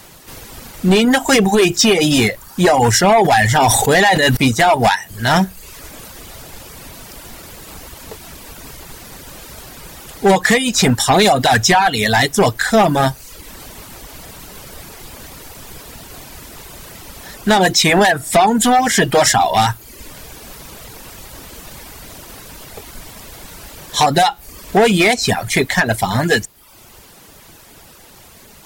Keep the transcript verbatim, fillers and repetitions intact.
您会不会介意有时候晚上回来的比较晚呢？我可以请朋友到家里来做客吗？那么请问房租是多少啊？好的，我也想去看了房子。